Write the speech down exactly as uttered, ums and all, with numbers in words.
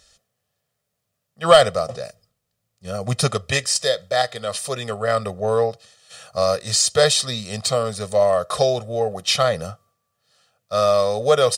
You're right about that. You know, we took a big step back in our footing around the world, uh, especially in terms of our Cold War with China. Uh, what else